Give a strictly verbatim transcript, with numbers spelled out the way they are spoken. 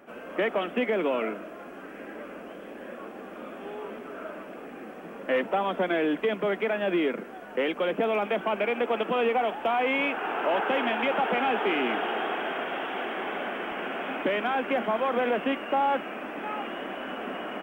que consigue el gol. Estamos en el tiempo que quiere añadir el colegiado holandés Van der Ende cuando puede llegar Oktay. Oktay Mendieta, penalti. Penalti a favor del Besiktas.